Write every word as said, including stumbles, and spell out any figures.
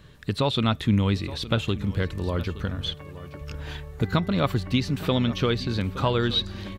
It's also not too noisy, especially compared to the larger printers. The company offers decent filament choices and colors,